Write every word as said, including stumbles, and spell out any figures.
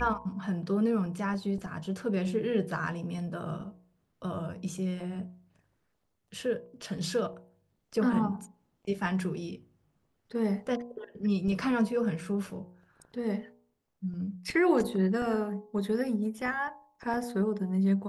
像很多那种家居杂志，特别是日杂里面的呃一些是陈设，就很嗯，极繁主义，对但是你你看上去又很舒服。对。嗯。其实我觉得，我觉得宜家它所有的那些广